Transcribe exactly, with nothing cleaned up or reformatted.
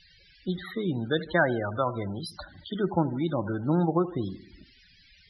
Il fait une belle carrière d'organiste qui le conduit dans de nombreux pays.